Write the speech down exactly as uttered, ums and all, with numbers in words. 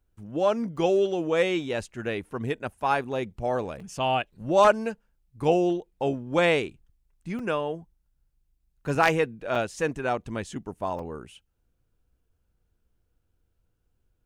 One goal away yesterday from hitting a five-leg parlay. I saw it. One goal away. Do you know? Because I had uh, sent it out to my super followers.